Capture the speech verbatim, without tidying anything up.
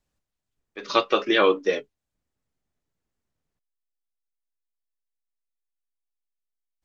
بتخطط ليها قدام.